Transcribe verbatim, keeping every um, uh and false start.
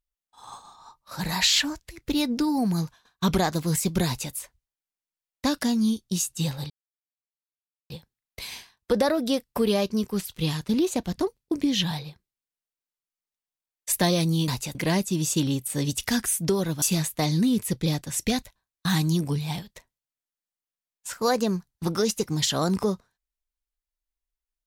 «Хорошо ты придумал», — обрадовался братец. Так они и сделали. По дороге к курятнику спрятались, а потом убежали. Стали они играть и веселиться, ведь как здорово, все остальные цыплята спят, а они гуляют. «Сходим в гости к мышонку»,